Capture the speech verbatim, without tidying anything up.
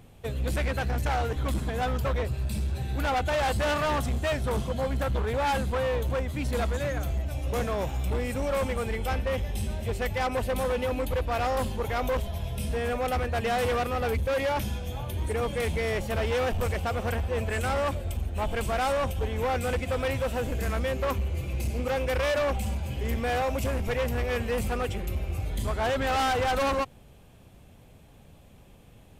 Yo sé que estás cansado, disculpe, dame un toque. Una batalla de tres rounds intensos, ¿cómo viste a tu rival? ¿Fue, fue difícil la pelea? Bueno, muy duro mi contrincante. Yo sé que ambos hemos venido muy preparados porque ambos tenemos la mentalidad de llevarnos a la victoria. Creo que el que se la lleva es porque está mejor entrenado, más preparado, pero igual no le quito méritos a su entrenamiento. Un gran guerrero y me ha dado muchas experiencias en el de esta noche. Tu academia va ya dos